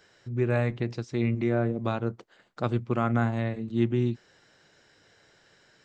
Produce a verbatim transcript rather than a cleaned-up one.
भी रहा है कि जैसे इंडिया या भारत काफी पुराना है, ये भी